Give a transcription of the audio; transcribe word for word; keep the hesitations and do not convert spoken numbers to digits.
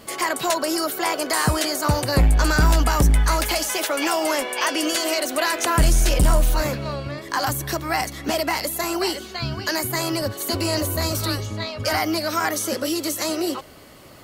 Had a pole, but he was flagging, died with his own gun. I'm my own boss, I don't take shit from no one. I be needing haters without y'all, this shit no fun. I lost a couple rats, made it back the same week. I'm that same nigga, still be in the same street. Yeah, that nigga hard as shit, but he just ain't me.